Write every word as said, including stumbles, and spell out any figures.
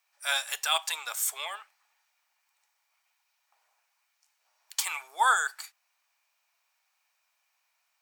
uh, adopting the form can work